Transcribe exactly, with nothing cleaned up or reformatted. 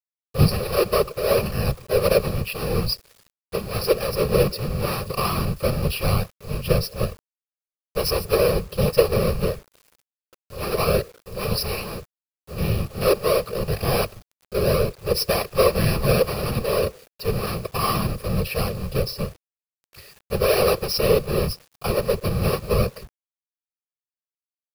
those are both whatever you choose. And use it as a way to move on from the shot you just took. This is the key takeaway here. You are using the notebook or the app or the stat program to move on from the shot you just took. The way I like to say it is, I would look at the notebook